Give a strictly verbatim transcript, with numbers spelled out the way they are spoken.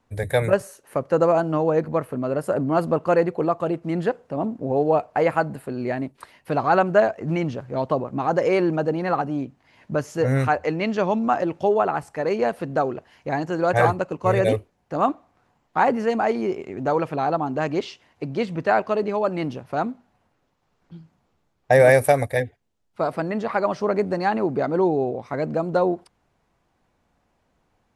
ده كم؟ بس فابتدى بقى ان هو يكبر في المدرسه. بالمناسبه القريه دي كلها قريه نينجا، تمام، وهو اي حد في ال... يعني في العالم ده نينجا يعتبر، ما عدا ايه المدنيين العاديين. بس ح... امم. النينجا هم القوه العسكريه في الدوله. يعني انت دلوقتي حلو. عندك القريه جميل قوي. دي، تمام، عادي زي ما اي دوله في العالم عندها جيش، الجيش بتاع القريه دي هو النينجا، فاهم؟ ايوه ايوه بس فاهمك، ايوه. ف... فالنينجا حاجه مشهوره جدا يعني، وبيعملوا حاجات جامده و...